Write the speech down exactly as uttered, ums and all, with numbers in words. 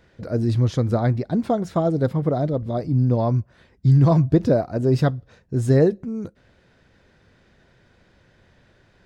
Also ich muss schon sagen, die Anfangsphase der Frankfurter Eintracht war enorm, enorm bitter. Also ich habe selten